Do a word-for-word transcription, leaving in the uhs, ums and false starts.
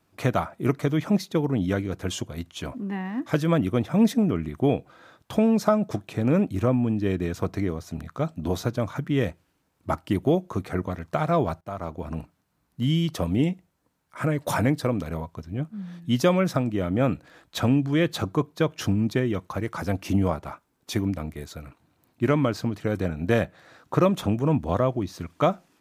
개다 이렇게도 형식적으로는 이야기가 될 수가 있죠. 네. 하지만 이건 형식 논리고 통상 국회는 이런 문제에 대해서 어떻게 해왔습니까? 노사정 합의에 맡기고 그 결과를 따라왔다라고 하는 이 점이 하나의 관행처럼 내려왔거든요. 음. 이 점을 상기하면 정부의 적극적 중재 역할이 가장 기묘하다. 지금 단계에서는. 이런 말씀을 드려야 되는데 그럼 정부는 뭘 하고 있을까?